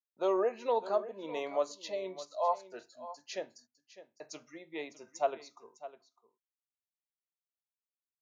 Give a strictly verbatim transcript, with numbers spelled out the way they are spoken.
The original company name was changed after to Techint. It's abbreviated Telex Code.